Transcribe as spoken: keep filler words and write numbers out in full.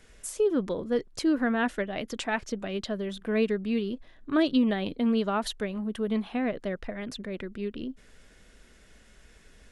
conceivable that two hermaphrodites attracted by each other's greater beauty might unite and leave offspring which would inherit their parents' greater beauty.